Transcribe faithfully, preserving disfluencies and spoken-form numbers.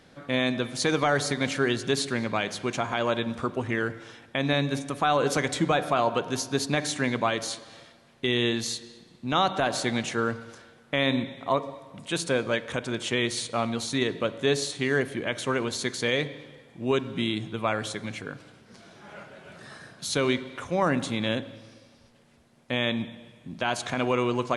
And the, say the virus signature is this string of bytes, which I highlighted in purple here. And then this, the file, it's like a two byte file, but this, this next string of bytes is not that signature. And I'll, just to like cut to the chase, um, you'll see it, but this here, if you X O R it with six A, would be the virus signature. So we quarantine it, and that's kind of what it would look like.